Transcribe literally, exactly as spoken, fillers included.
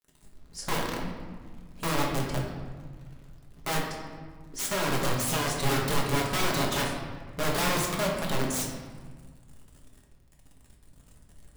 So he let me do. But some of them seems to have taken advantage of your guys' confidence.